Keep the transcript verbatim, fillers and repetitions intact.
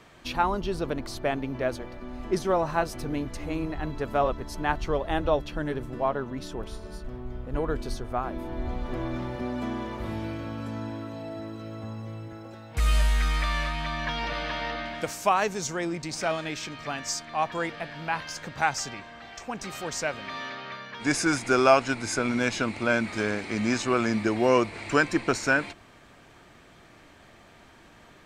Challenges of an expanding desert. Israel has to maintain and develop its natural and alternative water resources in order to survive. The five Israeli desalination plants operate at max capacity, twenty-four seven. This is the largest desalination plant uh, in Israel, in the world, twenty percent